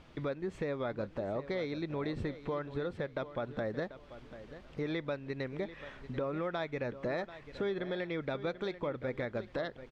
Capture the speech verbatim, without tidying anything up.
ಬಂದು ಸೇವ್ ಆಗುತ್ತೆ. ಓಕೆ, ಇಲ್ಲಿ ನೋಡಿ ಸಿಕ್ಸ್ ಪಾಯಿಂಟ್ ಜೀರೋ ಸೆಟಪ್ ಅಂತ ಇದೆ. ಇಲ್ಲಿ ಬಂದು ನಿಮಗೆ ಡೌನ್ಲೋಡ್ ಆಗಿರುತ್ತೆ. ಸೊ ಇದ್ರ ಮೇಲೆ ನೀವು ಡಬಲ್ ಕ್ಲಿಕ್ ಕೊಡಬೇಕಾಗತ್ತೆ.